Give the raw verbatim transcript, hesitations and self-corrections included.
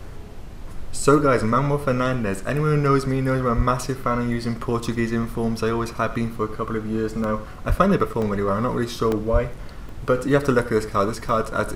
So guys, Manuel Fernandes, anyone who knows me knows I'm a massive fan of using Portuguese informs. I always have been for a couple of years now. I find they perform really well, I'm not really sure why. But you have to look at this card. This card's at